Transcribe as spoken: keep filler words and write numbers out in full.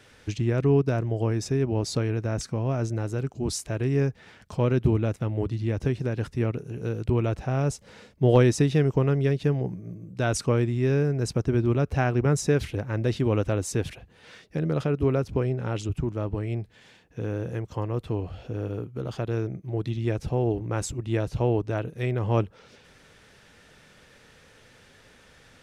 دیگر رو در مقایسه با سایر دستگاه‌ها از نظر گستره کار دولت و مدیریتایی که در اختیار دولت هست مقایسه‌ای که می‌کنن میگن که دستگاه دیگه نسبت به دولت تقریبا صفره، اندکی بالاتر از صفره. یعنی بالاخره دولت با این عرض و طول و با این امکانات و بالاخره مدیریت‌ها و مسئولیت‌ها و در عین حال